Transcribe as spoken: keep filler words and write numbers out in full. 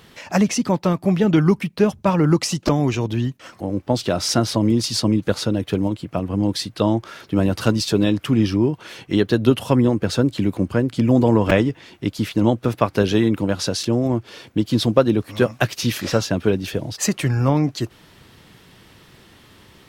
Alexis Quentin, combien de locuteurs parlent l'occitan aujourd'hui ? On pense qu'il y a cinq cent mille, six cent mille personnes actuellement qui parlent vraiment occitan d'une manière traditionnelle tous les jours. Et il y a peut-être deux à trois millions de personnes qui le comprennent, qui l'ont dans l'oreille et qui finalement peuvent partager une conversation, mais qui ne sont pas des locuteurs actifs. Et ça, c'est un peu la différence. C'est une langue qui est